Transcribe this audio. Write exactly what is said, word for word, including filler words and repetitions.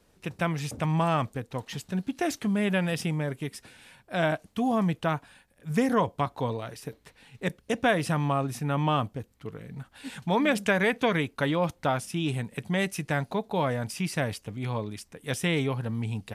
tämmöisistä maanpetoksista, niin pitäisikö meidän esimerkiksi ää, tuomita veropakolaiset epäisänmaallisina maanpettureina? Mun mielestä tämä retoriikka johtaa siihen, että me etsitään koko ajan sisäistä vihollista ja se ei johda mihinkään